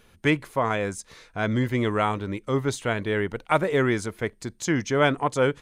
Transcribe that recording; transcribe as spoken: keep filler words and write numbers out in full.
big fires uh, moving around in the Overstrand area, but other areas affected too. Joanne Otto